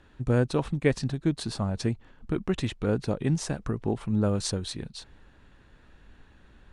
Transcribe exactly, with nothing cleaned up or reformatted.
Birds often get into good society, but British birds are inseparable from low associates.